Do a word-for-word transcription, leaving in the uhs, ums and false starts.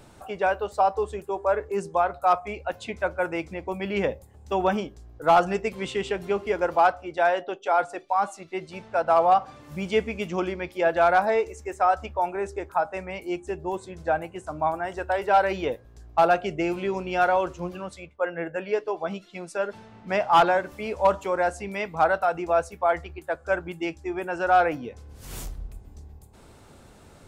की जाए तो सातों सीटों पर इस बार काफी अच्छी टक्कर देखने को मिली है। तो वहीं राजनीतिक विशेषज्ञों की अगर बात की जाए तो चार से पांच सीटें जीत का दावा बीजेपी की झोली में किया जा रहा है। इसके साथ ही कांग्रेस के खाते में एक से दो सीट जाने की संभावनाएं जताई जा रही है। हालांकि देवली, उनियारा और झुंझुनू सीट पर निर्दलीय, तो वहीं खींवसर में आरएलपी और चौरासी में भारत आदिवासी पार्टी की टक्कर भी देखते हुए नजर आ रही है।